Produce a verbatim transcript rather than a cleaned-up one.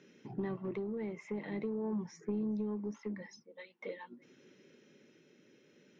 na buri wese ari wo musingi wo gusigasira iterambere